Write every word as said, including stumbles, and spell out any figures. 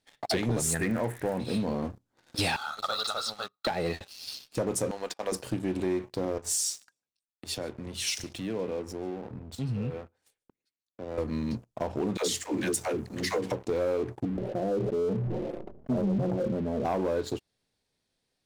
zu eigenes Ding aufbauen, immer. Ja, aber das ist halt geil. Ich habe jetzt halt momentan das Privileg, dass ich halt nicht studiere oder so und mhm. äh, ähm, auch ohne das Studium jetzt halt einen Job habe, der gut bezahlt, also man halt normal arbeitet.